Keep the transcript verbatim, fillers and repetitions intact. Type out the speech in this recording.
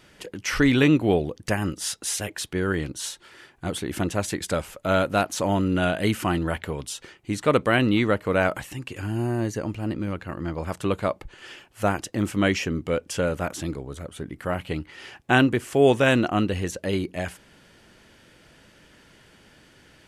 Trilingual dance sexperience. Absolutely fantastic stuff. Uh, that's on uh, Afine Records. He's got a brand new record out. I think, uh, is it on Planet Moo? I can't remember. I'll have to look up that information, but uh, that single was absolutely cracking. And before then, under his A F